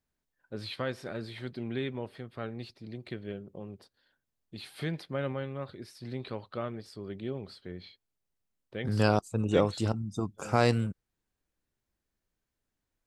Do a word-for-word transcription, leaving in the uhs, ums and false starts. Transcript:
Also ich weiß, also ich würde im Leben auf jeden Fall nicht die Linke wählen. Und ich finde, meiner Meinung nach ist die Linke auch gar nicht so regierungsfähig. Denkst, Ja, finde ich auch. denkst, Die haben so ja. keinen